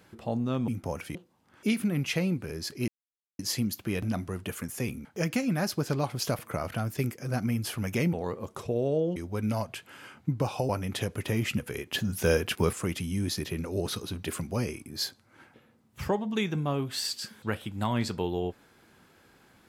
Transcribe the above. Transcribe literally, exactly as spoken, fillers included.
upon them. Point of view. Even in Chambers, it, it seems to be a number of different things. Again, as with a lot of Stuffcraft, I think that means from a game or a call, we're not beholden on interpretation of it, that we're free to use it in all sorts of different ways. Probably the most recognisable or